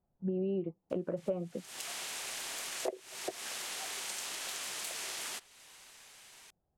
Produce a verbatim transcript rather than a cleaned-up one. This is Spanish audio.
vivir el presente.